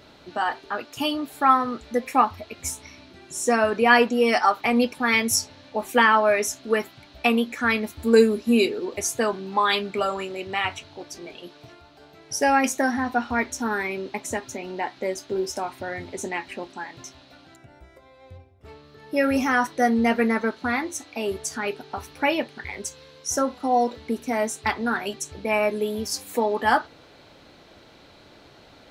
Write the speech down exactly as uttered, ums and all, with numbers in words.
but it came from the tropics. So the idea of any plants or flowers with any kind of blue hue is still mind-blowingly magical to me. So I still have a hard time accepting that this blue star fern is an actual plant. Here we have the Never Never plant, a type of prayer plant, so called because at night their leaves fold up